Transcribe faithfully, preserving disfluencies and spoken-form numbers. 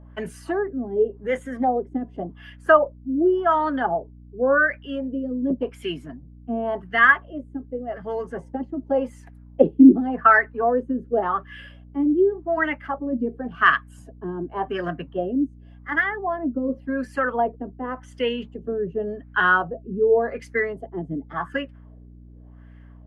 And certainly this is no exception. So we all know we're in the Olympic season, and that is something that holds a special place in my heart, yours as well. And you've worn a couple of different hats um, at the Olympic Games. And I want to go through sort of like the backstage version of your experience as an athlete.